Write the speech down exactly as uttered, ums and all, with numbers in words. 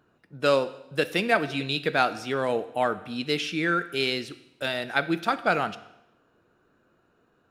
The the thing that was unique about Zero R B this year is, and I, we've talked about it on